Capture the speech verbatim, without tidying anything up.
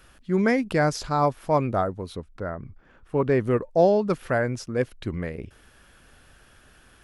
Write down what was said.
You may guess how fond I was of them, for they were all the friends left to me.